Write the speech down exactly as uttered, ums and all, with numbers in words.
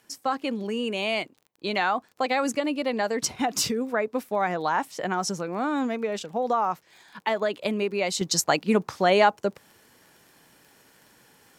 Just fucking lean in, you know? Like, I was going to get another tattoo right before I left, and I was just like, well, maybe I should hold off. I like, and maybe I should just, like, you know, play up the